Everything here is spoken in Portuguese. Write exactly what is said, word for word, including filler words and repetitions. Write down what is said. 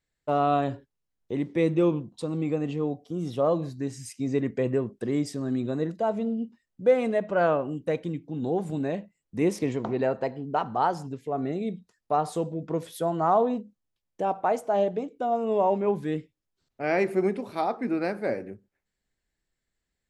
Tá, ele perdeu, se eu não me engano, ele jogou quinze jogos, desses quinze ele perdeu três, se eu não me engano. Ele tá vindo bem, né, para um técnico novo, né? Desse que ele jogou, ele é o técnico da base do Flamengo e passou pro profissional e, rapaz, tá arrebentando, ao meu ver. É, e foi muito rápido, né, velho?